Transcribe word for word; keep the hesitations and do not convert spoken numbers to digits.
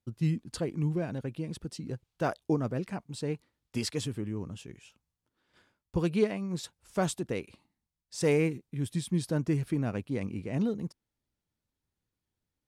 de tre nuværende regeringspartier, der under valgkampen sagde, det skal selvfølgelig undersøges. På regeringens første dag sagde justitsministeren, det finder regeringen ikke anledning til.